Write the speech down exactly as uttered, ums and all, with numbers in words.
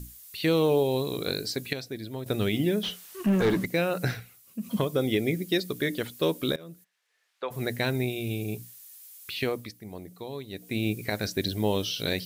ποιο, σε ποιο αστερισμό ήταν ο ήλιος, mm. θεωρητικά, όταν γεννήθηκες, το οποίο και αυτό πλέον το έχουν κάνει πιο επιστημονικό, γιατί κάθε αστερισμός έχει